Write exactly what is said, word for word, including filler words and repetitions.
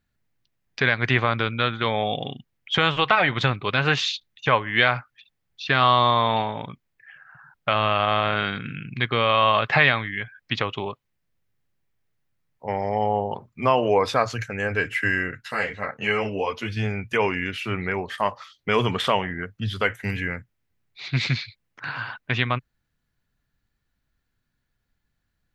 这两个地方的那种，虽然说大鱼不是很多，但是小小鱼啊，像呃那个太阳鱼比较多。哦，那我下次肯定得去看一看，因为我最近钓鱼是没有上，没有怎么上鱼，一直在空军。那行吧，